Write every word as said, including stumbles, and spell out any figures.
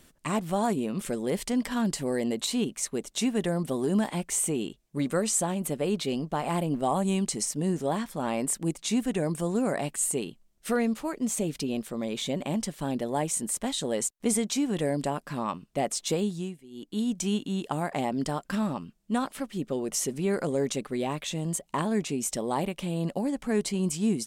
Add volume for lift and contour in the cheeks with Juvederm Voluma X C. Reverse signs of aging by adding volume to smooth laugh lines with Juvederm Volure X C. For important safety information and to find a licensed specialist, visit Juvederm dot com. That's J U V E D E R M dot com. Not for people with severe allergic reactions, allergies to lidocaine, or the proteins used